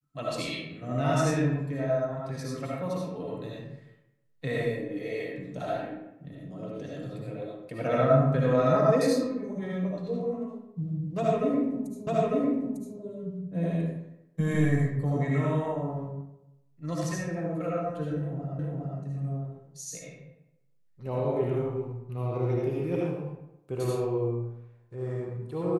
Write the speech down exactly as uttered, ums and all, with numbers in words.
bueno, si no nace, búsqueda no te dice otra cosa, pone eh, puntaje, eh, modelo técnico que regalaron, que me regalaron, pero además de eso, como que cuando tú no es lo mismo, no es lo mismo, eh, eh, como que no, no se siente como que fuera algo entretenido como antes, como antes, no sé. No, yo no creo que esté viejo, pero eh, yo